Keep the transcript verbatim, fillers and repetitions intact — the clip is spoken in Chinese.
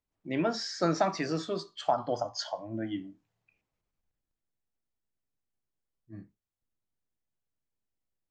你们身上其实是穿多少层的衣物？嗯，